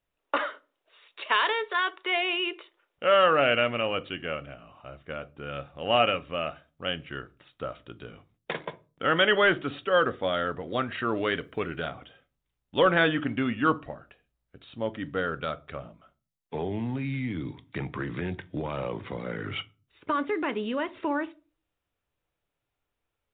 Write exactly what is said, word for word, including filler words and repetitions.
Status update. All right, I'm going to let you go now. I've got uh, a lot of uh, ranger stuff to do. There are many ways to start a fire, but one sure way to put it out. Learn how you can do your part at Smokey Bear dot com. Only you can prevent wildfires. Sponsored by the U S Forest